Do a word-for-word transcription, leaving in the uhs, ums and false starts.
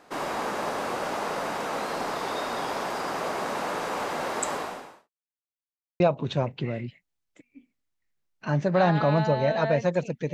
आप पूछो, आपकी बारी। आंसर बड़ा अनकॉमन हो गया यार, आप आ, ऐसा कर सकते थे।